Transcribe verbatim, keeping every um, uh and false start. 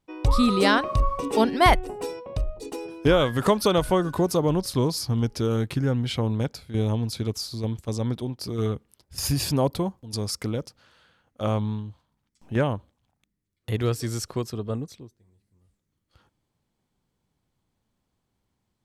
Kilian und Matt. Ja, willkommen zu einer Folge Kurz aber nutzlos mit äh, Kilian, Mischa und Matt. Wir haben uns wieder zusammen versammelt und äh, Sisnauto, unser Skelett. Ähm, ja. Hey, du hast dieses Kurz oder aber nutzlos Ding nicht gemacht.